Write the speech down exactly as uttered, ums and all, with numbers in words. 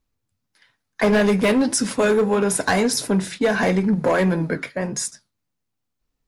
Einer Legende zufolge wurde es einst von vier heiligen Bäumen begrenzt.